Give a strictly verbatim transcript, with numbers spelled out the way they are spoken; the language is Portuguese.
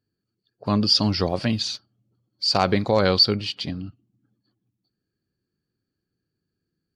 Quando são jovens, sabem qual é o seu destino.